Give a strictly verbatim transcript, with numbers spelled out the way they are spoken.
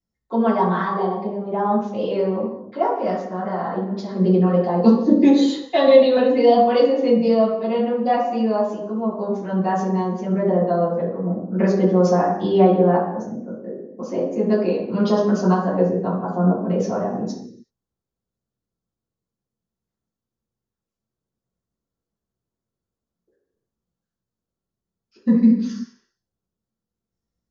como la mala, la que lo miraban feo. Creo que hasta ahora hay mucha gente que no le caigo en la universidad por ese sentido, pero nunca ha sido así como confrontacional. Siempre he tratado de ser como respetuosa y ayudar, pues entonces, no sé, siento que muchas personas tal vez están pasando por eso ahora mismo.